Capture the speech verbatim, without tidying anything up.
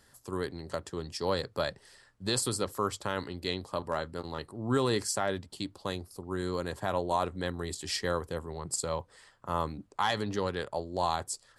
through it and got to enjoy it. But this was the first time in Game Club where I've been like really excited to keep playing through, and I've had a lot of memories to share with everyone. So um, I've enjoyed it a lot.